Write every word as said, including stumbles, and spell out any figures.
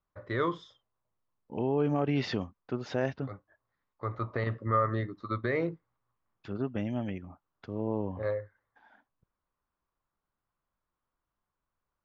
Matheus, Oi, Maurício, tudo certo? Qu- quanto tempo, meu amigo? Tudo bem? Tudo bem, meu amigo. Tô, É,